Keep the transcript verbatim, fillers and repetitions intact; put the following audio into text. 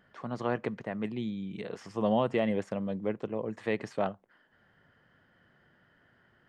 كنت وأنا صغير كانت بتعمل لي صدمات يعني، بس لمّا كبرت اللي هو قُلت فاكس فعلًا.